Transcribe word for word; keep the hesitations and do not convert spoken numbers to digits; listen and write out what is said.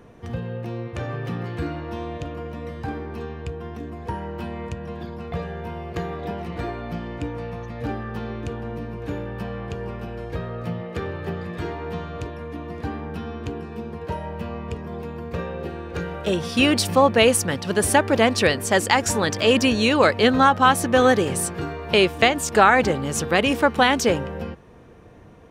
A huge full basement with a separate entrance has excellent A D U or in-law possibilities. A fenced garden is ready for planting.